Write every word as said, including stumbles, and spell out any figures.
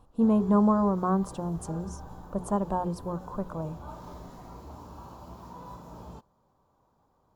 He made no more remonstrances, but set about his work quickly.